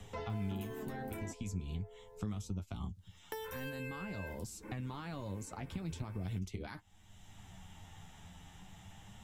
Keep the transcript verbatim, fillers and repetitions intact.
a mean flirt because he's mean for most of the film. And then Miles, and Miles, I can't wait to talk about him too.